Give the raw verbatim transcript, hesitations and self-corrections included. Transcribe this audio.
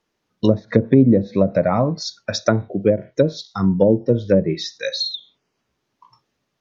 Les capelles laterals estan cobertes amb voltes d'arestes.